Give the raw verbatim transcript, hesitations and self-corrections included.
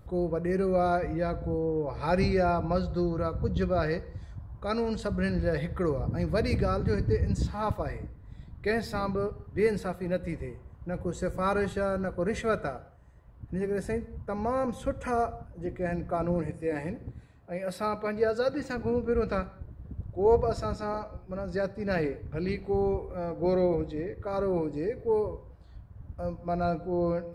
को वॾेरो आहे या को हारी आहे मज़दूर आहे कुझु बि आहे कानून सभिनीनि लाइ हिकिड़ो आहे ऐं वॾी ॻाल्हि जो हिते इंसाफ़ आहे कंहिंसां बि बेइंसाफ़ी नथी थिए न को सिफ़ारिश आहे न को रिश्वत आहे हिन जे करे साईं तमामु सुठा जेके आहिनि कानून हिते आहिनि ऐं असां पंहिंजी आज़ादी सां घुमूं फिरूं था को बि असां सां माना ज़्यादती न आहे भली को गोरो हुजे कारो हुजे को माना को